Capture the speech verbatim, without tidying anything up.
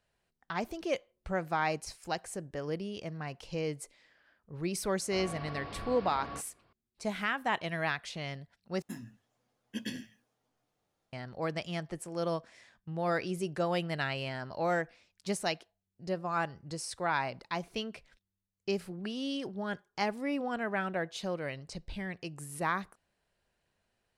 I think it provides flexibility in my kids' resources and in their toolbox to have that interaction with him, or the aunt that's a little more easygoing than I am, or just like Devon described. I think if we want everyone around our children to parent exactly